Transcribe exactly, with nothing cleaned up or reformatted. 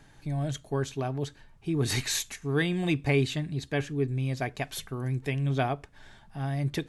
you know, his course levels. He was extremely patient, especially with me as I kept screwing things up, uh, and took